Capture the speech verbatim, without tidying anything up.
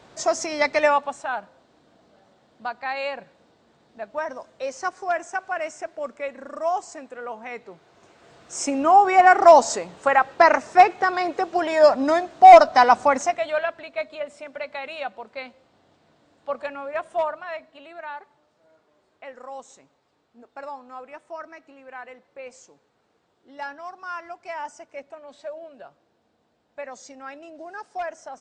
Eso así, ¿ya qué le va a pasar? Va a caer, ¿de acuerdo? Esa fuerza aparece porque hay roce entre los objetos. Si no hubiera roce, fuera perfectamente pulido, no importa la fuerza que yo le aplique aquí, él siempre caería. ¿Por qué? Porque no habría forma de equilibrar el roce. No, perdón, no habría forma de equilibrar el peso. La normal lo que hace es que esto no se hunda. Pero si no hay ninguna fuerza